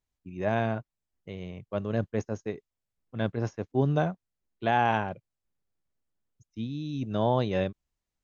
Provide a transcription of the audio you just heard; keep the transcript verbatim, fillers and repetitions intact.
actividad, eh, cuando una empresa se, una empresa se funda, claro, sí, no, y además